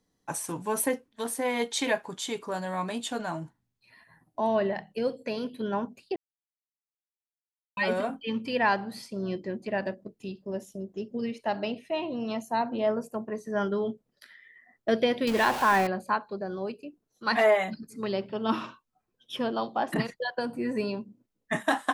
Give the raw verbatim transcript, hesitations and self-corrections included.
Faço. Você, você tira a cutícula normalmente ou não? Olha, eu tento não tirar, mas eu Hã? tenho tirado sim, eu tenho tirado a cutícula, assim, a cutícula está bem ferrinha, sabe? E elas estão precisando. Eu tento hidratar ela, sabe, toda noite, mas É. tem mulher que eu não, que eu não passei um hidratantezinho.